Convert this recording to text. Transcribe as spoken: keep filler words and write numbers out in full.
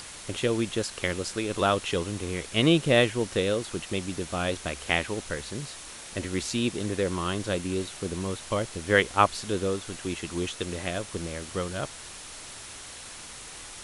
And shall we just carelessly allow children to hear any casual tales which may be devised by casual persons, and to receive into their minds ideas for the most part the very opposite of those which we should wish them to have when they are grown up?